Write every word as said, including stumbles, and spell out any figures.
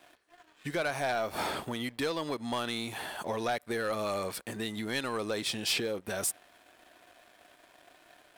you got to have, when you're dealing with money or lack thereof, and then you're in a relationship that's